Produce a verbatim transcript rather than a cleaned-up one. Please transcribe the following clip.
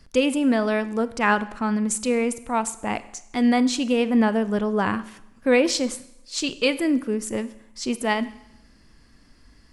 Daisy Miller looked out upon the mysterious prospect, and then she gave another little laugh. "Gracious, she is inclusive," she said.